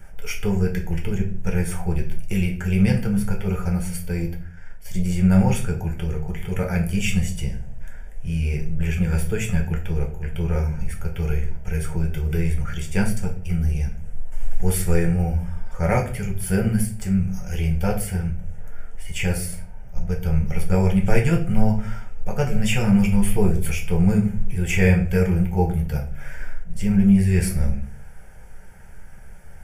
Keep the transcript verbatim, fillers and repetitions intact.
что в этой культуре происходит, или к элементам, из которых она состоит. Средиземноморская культура, культура античности, и ближневосточная культура, культура, из которой происходит иудаизм и христианство, иные. По своему характеру, ценностям, ориентациям. Сейчас об этом разговор не пойдет, но пока для начала нужно условиться, что мы изучаем терру инкогнито, землю неизвестную.